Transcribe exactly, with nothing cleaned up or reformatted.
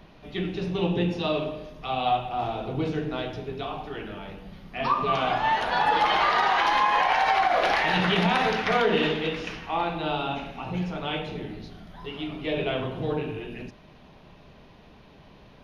You know, just little bits of uh, uh, The Wizard and I to The Doctor and I. And, uh, and if you haven't heard it, it's on, uh, I think it's on iTunes, that you can get it. I recorded it. It's